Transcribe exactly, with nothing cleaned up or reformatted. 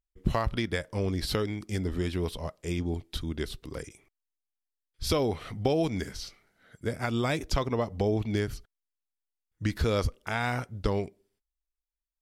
property that only certain individuals are able to display. So boldness. I like talking about boldness because I don't